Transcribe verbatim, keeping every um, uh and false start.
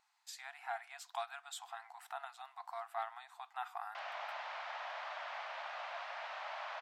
بسیاری هرگز قادر به سخن گفتن از آن با کارفرمای خود نخواهند بود.